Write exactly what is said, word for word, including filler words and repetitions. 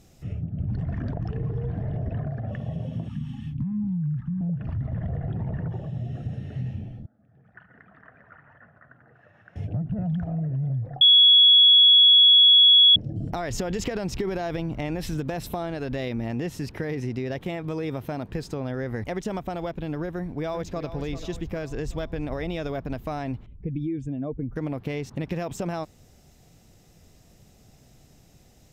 Alright, so I just got done scuba diving, and this is the best find of the day, man. This is crazy, dude. I can't believe I found a pistol in the river. Every time I find a weapon in the river, we always call the police, just because this weapon, or any other weapon I find, could be used in an open criminal case, and it could help somehow